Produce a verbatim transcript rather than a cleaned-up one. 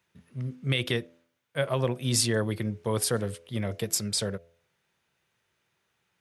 make it a little easier. We can both sort of, you know, get some sort of